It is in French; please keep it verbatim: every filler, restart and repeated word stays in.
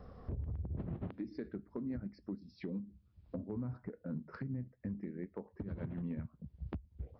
Dès cette première exposition, on remarque un très net intérêt porté à la lumière.